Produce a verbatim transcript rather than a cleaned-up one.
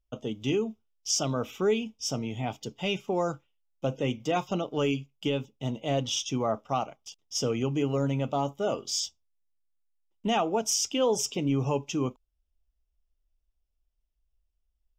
what they do. Some are free, some you have to pay for, but they definitely give an edge to our product. So you'll be learning about those. Now, what skills can you hope to acquire?